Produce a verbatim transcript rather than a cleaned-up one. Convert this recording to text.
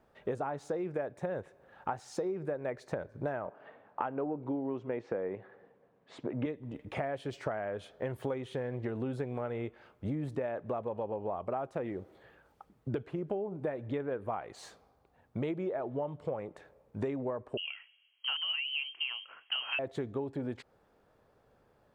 is I save that tenth. I save that next tenth. Now, I know what gurus may say. Get cash is trash, inflation, you're losing money, use debt, blah, blah, blah, blah, blah. But I'll tell you, the people that give advice, maybe at one point they were poor. That should go through the